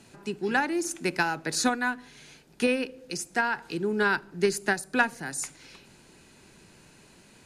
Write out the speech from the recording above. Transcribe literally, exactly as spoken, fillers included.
Particulares de cada persona que está en una de estas plazas.